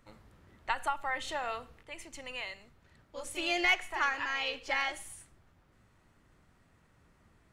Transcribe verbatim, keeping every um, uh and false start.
That's all for our show. Thanks for tuning in. We'll see you next time, I H S.